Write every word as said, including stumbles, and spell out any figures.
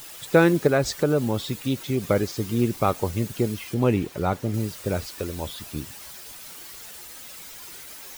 استان کلاسیکل موسیقی چھِ برصغیر پاک و ہند کٮ۪ن شمٲلی علاقن ہٕنٛز کلاسیکل موسیقی۔